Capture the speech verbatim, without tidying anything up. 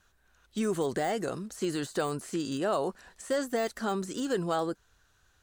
Yuval Dagim, Caesarstone C E O, says that comes even while the